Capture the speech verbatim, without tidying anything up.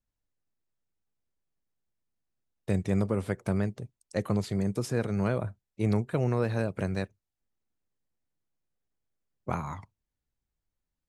Te entiendo perfectamente. El conocimiento se renueva y nunca uno deja de aprender. Wow.